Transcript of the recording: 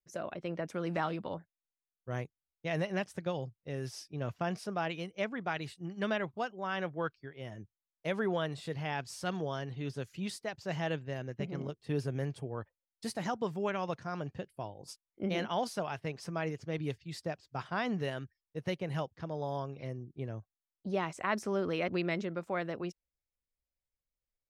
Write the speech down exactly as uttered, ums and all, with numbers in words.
So I think that's really valuable. Right. Yeah. And, th- and that's the goal is, you know, find somebody, and everybody, sh- no matter what line of work you're in, everyone should have someone who's a few steps ahead of them that they mm-hmm. can look to as a mentor just to help avoid all the common pitfalls. Mm-hmm. And also, I think somebody that's maybe a few steps behind them that they can help come along and, you know. Yes, absolutely. We mentioned before that we